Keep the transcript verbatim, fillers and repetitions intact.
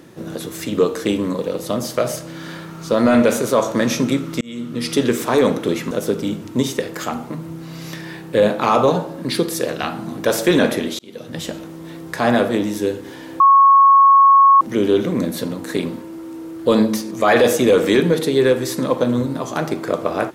also Fieber kriegen oder sonst was, sondern dass es auch Menschen gibt, die eine stille Feierung durchmachen, also die nicht erkranken, äh, aber einen Schutz erlangen. Und das will natürlich jeder, nicht? Keiner will diese blöde Lungenentzündung kriegen. Und weil das jeder will, möchte jeder wissen, ob er nun auch Antikörper hat.